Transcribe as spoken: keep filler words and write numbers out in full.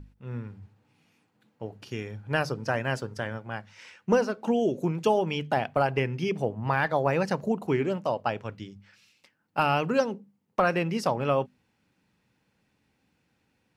อืม โอเค น่าสนใจ น่าสนใจมาก ๆ เมื่อสักครู่คุณโจ้มีแตะประเด็นที่ผมมาร์กเอาไว้ว่าจะพูดคุยเรื่องต่อไปพอดี อ่า เรื่องประเด็นที่ สอง เนี่ยเรา